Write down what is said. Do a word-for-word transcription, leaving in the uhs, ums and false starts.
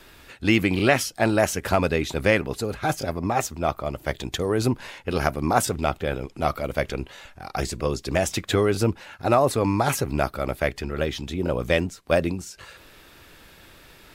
leaving less and less accommodation available. So it has to have a massive knock-on effect on tourism. It'll have a massive knock-down, knock-on effect on, uh, I suppose, domestic tourism, and also a massive knock-on effect in relation to, you know, events, weddings,